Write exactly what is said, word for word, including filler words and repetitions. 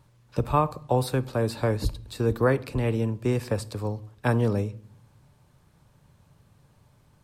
The park also plays host to the Great Canadian Beer Festival annually.